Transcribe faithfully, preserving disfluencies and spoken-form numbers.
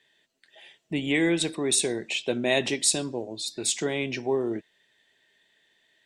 The years of research, the magic symbols, the strange words.